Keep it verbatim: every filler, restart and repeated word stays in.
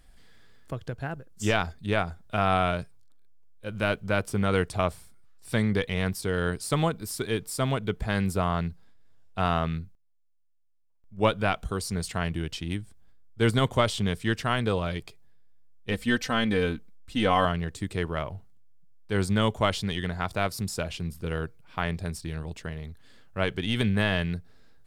fucked up habits. Yeah, yeah. Uh, that that's another tough thing to answer. Somewhat, it somewhat depends on um, what that person is trying to achieve. There's no question if you're trying to like, if you're trying to P R on your two K row, there's no question that you're going to have to have some sessions that are high intensity interval training, right? But even then,